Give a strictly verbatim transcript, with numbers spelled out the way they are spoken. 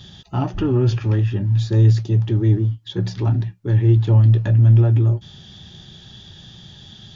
After Restoration, Say escaped to Vevey, Switzerland, where he joined Edmund Ludlow.